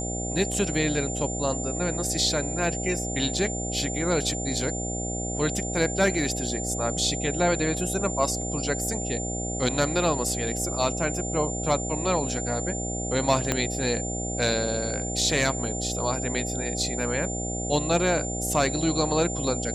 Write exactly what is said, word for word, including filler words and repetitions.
ne tür verilerin toplandığını ve nasıl işlendiğini herkes bilecek, şirketler açıklayacak. Politik talepler geliştireceksin abi. Şirketler ve devletin üzerine baskı kuracaksın ki önlemler alması gereksin. Alternatif platformlar olacak abi. Böyle mahremiyetine ee, şey yapmayın işte, mahremiyetini çiğnemeyen. Onlara saygılı uygulamaları kullanacaksın.